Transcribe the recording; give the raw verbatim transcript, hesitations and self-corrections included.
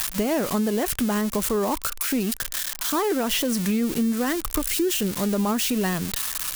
There, on the left bank of a rock creek, high rushes grew in rank profusion on the marshy land.